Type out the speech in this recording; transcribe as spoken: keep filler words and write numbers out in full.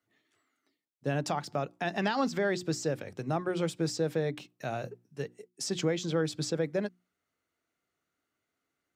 Then it talks about, and, and that one's very specific. The numbers are specific. Uh, the situation is very specific. Then it